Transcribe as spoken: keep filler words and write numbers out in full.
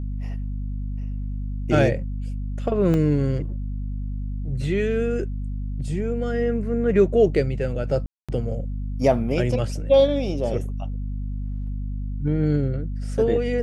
えーはい。多分、じゅう、じゅうまん円分の旅行券みたいなのが当たったこともいや、あめちゃくりますね。ちゃいいじゃないそれ。ですか。うん。だって、そういう